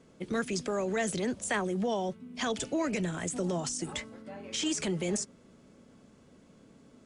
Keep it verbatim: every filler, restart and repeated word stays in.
Murfreesboro resident Sally Wall helped organize the lawsuit. She's convinced